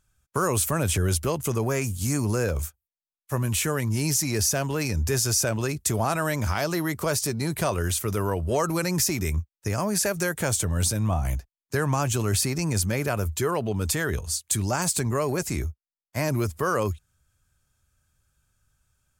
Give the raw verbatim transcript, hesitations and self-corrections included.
Burrow's furniture is built for the way you live. From ensuring easy assembly and disassembly to honoring highly requested new colors for their award-winning seating, they always have their customers in mind. Their modular seating is made out of durable materials to last and grow with you. And with Burrow,